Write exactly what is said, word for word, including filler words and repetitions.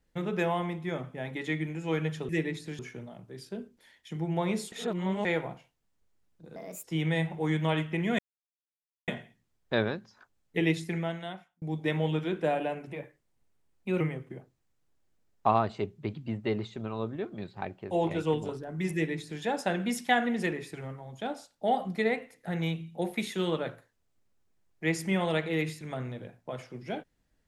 da devam ediyor. Yani gece gündüz oyuna çalışıyor. Eleştiri çalışıyor neredeyse. Şimdi bu Mayıs sonunda şey var. Ee, Steam'e oyunlar yükleniyor ya. Evet. Eleştirmenler bu demoları değerlendiriyor. Yorum yapıyor. Aa şey peki biz de eleştirmen olabiliyor muyuz herkes? Olacağız Yani kim olacağız. o? Yani biz de eleştireceğiz. Hani biz kendimiz eleştirmen olacağız. O direkt hani official olarak, resmi olarak eleştirmenlere başvuracak.